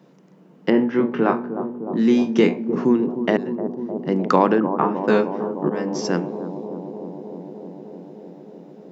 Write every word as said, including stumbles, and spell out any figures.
Andrew Clarke, Lee Geck Hoon Ellen, and Gordon Arthur Ransome.